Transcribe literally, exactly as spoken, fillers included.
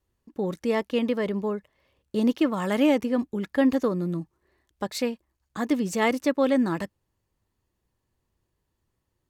പൂർത്തിയാക്കേണ്ടി വരുമ്പോൾ എനിക്ക് വളരെയധികം ഉത്കണ്ഠ തോന്നുന്നു, പക്ഷേ അത് വിചാരിച്ച പോലെ നട